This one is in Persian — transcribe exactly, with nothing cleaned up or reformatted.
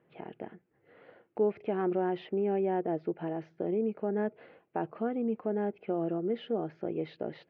کردن. گفت که همراهش می آید، از او پرستاری می کند و کاری می کند که آرامش و آسایش داشته